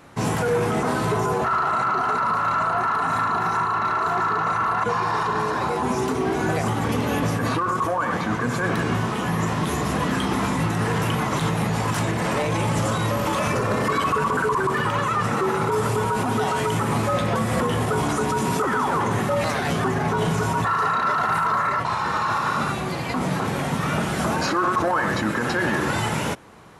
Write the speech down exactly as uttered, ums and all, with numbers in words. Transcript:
Insert coin to continue. Insert coin to continue.